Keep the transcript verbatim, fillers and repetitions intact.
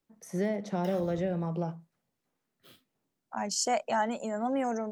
Size çare olacağım abla. Ayşe yani inanamıyorum.